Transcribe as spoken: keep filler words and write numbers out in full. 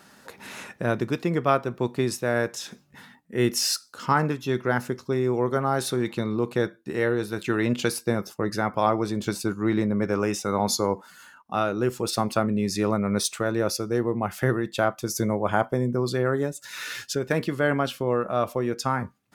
Uh, the good thing about the book is that it's kind of geographically organized, so you can look at the areas that you're interested in. For example, I was interested really in the Middle East, and also I lived for some time in New Zealand and Australia, so they were my favorite chapters to know what happened in those areas. So thank you very much for uh, for your time.